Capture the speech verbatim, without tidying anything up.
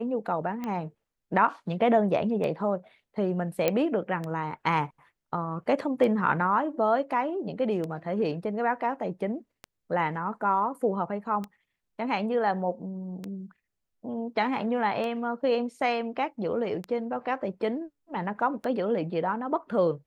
cái nhu cầu bán hàng. Đó, những cái đơn giản như vậy thôi thì mình sẽ biết được rằng là à uh, cái thông tin họ nói với cái những cái điều mà thể hiện trên cái báo cáo tài chính là nó có phù hợp hay không. Chẳng hạn như là một chẳng hạn như là em khi em xem các dữ liệu trên báo cáo tài chính mà nó có một cái dữ liệu gì đó nó bất thường